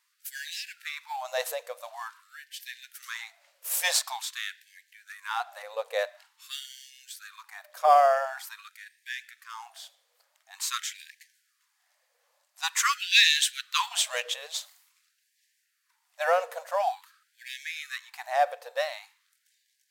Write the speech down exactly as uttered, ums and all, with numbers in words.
For a lot of people, when they think of the word rich, they look from a fiscal standpoint, do they not? They look at homes, they look at cars, they look at bank accounts, and such like. The trouble is, with those riches, they're uncontrolled. What do you mean? That you can have it today,